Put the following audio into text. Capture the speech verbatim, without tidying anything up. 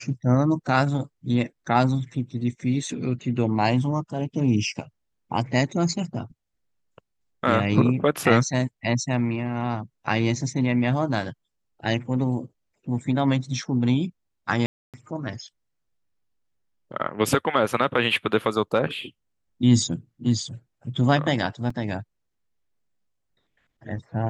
Ficando, caso, e caso fique difícil, eu te dou mais uma característica, até tu acertar. E Ah, aí, pode ser. essa, é- essa é a minha, aí essa seria a minha rodada. Aí quando eu finalmente descobrir, aí é que começa. Ah, você começa, né? Pra gente poder fazer o teste. Isso, isso. Tu vai Tá. pegar, tu vai pegar. Essa